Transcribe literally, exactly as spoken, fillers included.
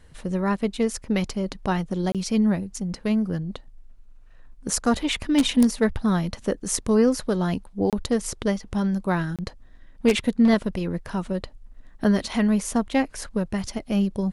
for the ravages committed by the late inroads into England. The Scottish commissioners replied that the spoils were like water split upon the ground, which could never be recovered, and that Henry's subjects were better able